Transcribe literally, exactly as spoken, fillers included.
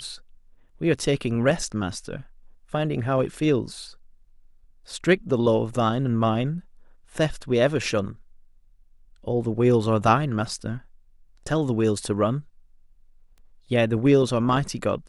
thoughts. We are taking rest, Master, finding how it feels. Strict the law of thine and mine, theft we ever shun. All the wheels are thine, Master, tell the wheels to run. Yea, the wheels are mighty God,